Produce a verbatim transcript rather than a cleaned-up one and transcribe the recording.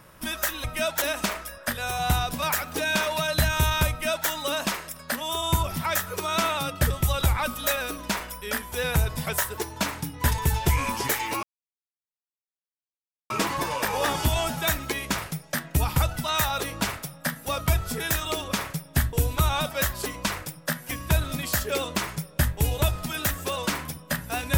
مثل قبله لا بعده ولا قبله، روحك ما تظل عدله إذا تحس ورب الفوق أنا